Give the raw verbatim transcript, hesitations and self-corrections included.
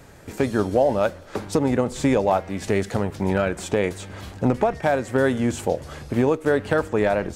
Figured walnut, something you don't see a lot these days coming from the United States. And the butt pad is very useful. If you look very carefully at it,